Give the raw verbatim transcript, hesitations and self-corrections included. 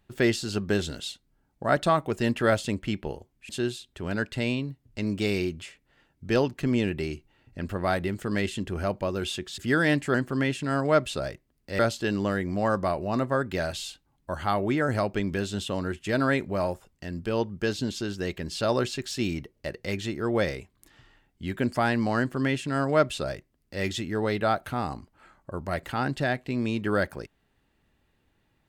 Faces of Business, where I talk with interesting people to entertain, engage, build community, and provide information to help others succeed. If you're interested in information on our website, interested in learning more about one of our guests, or how we are helping business owners generate wealth and build businesses they can sell or succeed at Exit Your Way, you can find more information on our website, exit your way dot com, or by contacting me directly.